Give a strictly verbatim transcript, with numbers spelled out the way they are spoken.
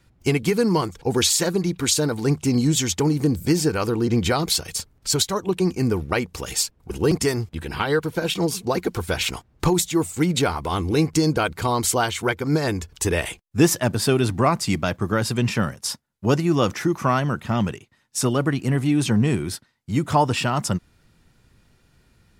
In a given month, over seventy percent of LinkedIn users don't even visit other leading job sites. So start looking in the right place. With LinkedIn, you can hire professionals like a professional. Post your free job on linkedin dot com slash recommend today. This episode is brought to you by Progressive Insurance. Whether you love true crime or comedy, celebrity interviews or news, you call the shots on